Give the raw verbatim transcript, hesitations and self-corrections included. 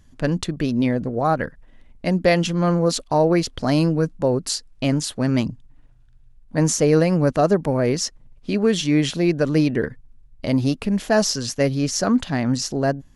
happened to be near the water, and Benjamin was always playing with boats and swimming. When sailing with other boys, he was usually the leader, and he confesses that he sometimes led